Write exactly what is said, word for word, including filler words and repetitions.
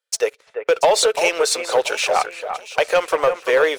but also came with some culture shock. I come from a very,